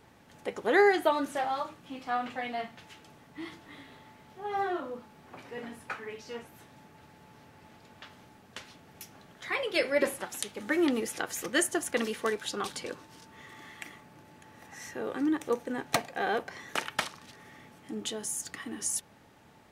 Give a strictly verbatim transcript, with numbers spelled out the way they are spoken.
The glitter is on sale. Can you tell I'm trying to... Oh, goodness gracious. I'm trying to get rid of stuff so we can bring in new stuff. So this stuff's going to be forty percent off too. So I'm going to open that back up and just kind of...